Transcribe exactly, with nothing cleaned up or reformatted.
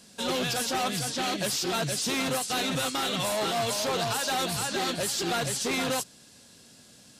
عشق تسير قلب من آغاز شد هدف عشق تسير